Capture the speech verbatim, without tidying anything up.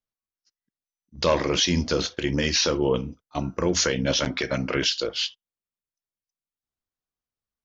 Dels recintes primer i segon amb prou feines en queden restes.